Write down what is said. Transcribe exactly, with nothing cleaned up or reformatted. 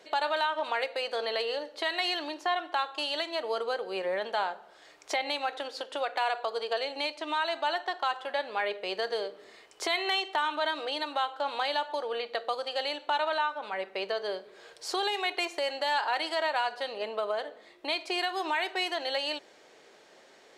பரவலாக மழை பெய்த நிலையில் சென்னையில் மின்சாரம் தாக்கி இளைஞர் ஒருவர் உயிரிழந்தார். சென்னை மற்றும் சுற்று வட்டார பகுதிகளில் நேற்று மாலை பலத்த காற்றுடன் மழை பெய்தது. சென்னை, தாம்பரம், மீனம்பாக்கம், மயிலாப்பூர் உள்ளிட்ட பகுதிகளில் பரவலாக மழை பெய்தது. சூளைமேட்டை சேர்ந்த ஹரிகர ராஜன் என்பவர் நேற்று இரவு மழை பெய்த நிலையில்